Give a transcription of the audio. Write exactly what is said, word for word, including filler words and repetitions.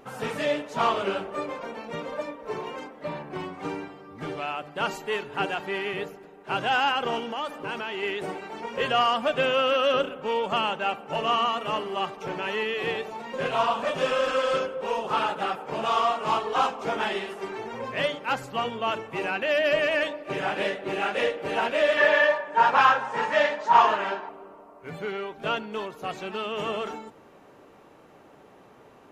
Sizi çağırın. Müqəddəsdir hədəfiz, hədər olmaz əməyiz. İlahidir bu hədəf, olar Allah köməyiz. İlahidir bu hədəf, olar Allah köməyiz. Ey əslanlar irəli, irəli, irəli, irəli, zəfər sizi çağırır. Üfüqdən nur saçılır.